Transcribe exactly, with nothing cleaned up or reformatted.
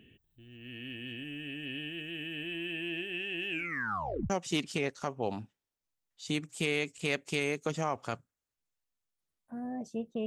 ชอบชีสเค้กครับผมชีสเค้กเคฟเค้กก็ชอบครับอ่าชีสเค้ก